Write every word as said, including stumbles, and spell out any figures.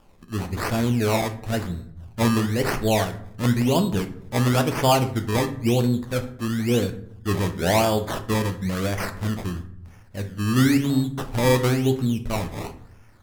There's the same wide chasm only less wide, and beyond it, on the other side of the great yawning cleft in the earth, there's a wild spread of morass country, a gloomy, terrible-looking place.